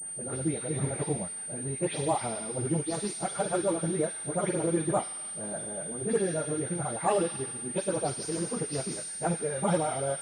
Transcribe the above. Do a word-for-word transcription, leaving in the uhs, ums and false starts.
الاغلبيه تقريبا هي الحكومه لكشف الواحه والهجوم السياسي. خلت هذه الدوله الاقليه وتركت الاغلبيه للدفاع، والنتيجه الاغلبيه في النهايه حاولت بكسر وسائل السياسيه من السلطه السياسيه، كانت ظاهره على